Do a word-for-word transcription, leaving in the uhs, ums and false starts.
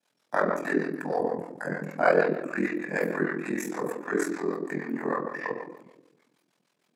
Until it warmed and I had cleaned every piece of crystal in your cup.